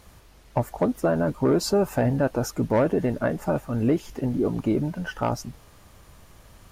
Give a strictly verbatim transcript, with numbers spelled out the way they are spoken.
Aufgrund seiner Größe verhindert das Gebäude den Einfall von Licht in die umgebenden Straßen.